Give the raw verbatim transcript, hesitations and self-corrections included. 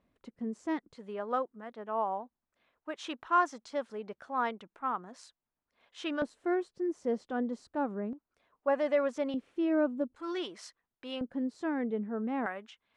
to consent to the elopement at all, which she positively declined to promise, she must first insist on discovering whether there was any fear of the police being concerned in her marriage